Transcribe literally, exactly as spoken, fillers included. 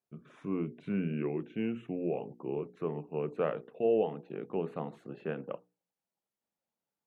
是既有金属网格整合在拖网结构上实现的。